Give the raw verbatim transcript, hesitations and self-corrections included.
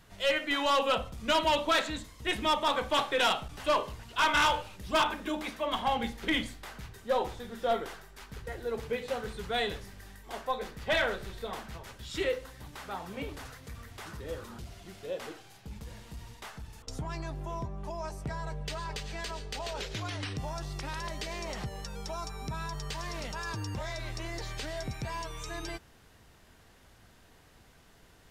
Interview over. No more questions. This motherfucker fucked it up. So, I'm out. Dropping dookies for my homies. Peace. Yo, Secret Service. Put that little bitch under surveillance. Motherfucker's a terrorist or something. Oh, shit. About me? You dead, man. You dead, bitch. Swinging full course, got a Glock and a Porsche. Porsche Cayenne. Fuck my friend. I break this trip out, send me.